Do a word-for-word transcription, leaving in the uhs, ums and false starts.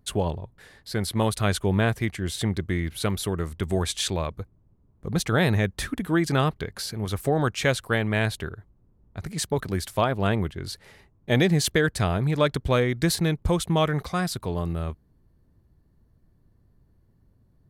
swallow, since most high school math teachers seemed to be some sort of divorced schlub. But Mister N had two degrees in optics and was a former chess grandmaster. I think he spoke at least five languages, and in his spare time he liked to play dissonant postmodern classical on the